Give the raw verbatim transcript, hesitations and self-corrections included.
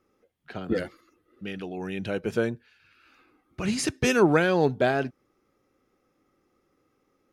kind of yeah. Mandalorian type of thing. But he's been around bad